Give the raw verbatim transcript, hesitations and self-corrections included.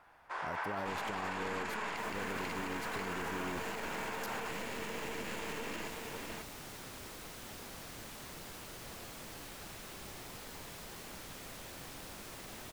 arthritis, jaundice, liver disease, kidney disease.